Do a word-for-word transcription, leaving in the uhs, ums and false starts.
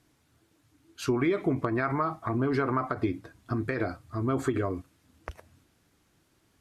Solia acompanyar-me el meu germà petit, en Pere, el meu fillol.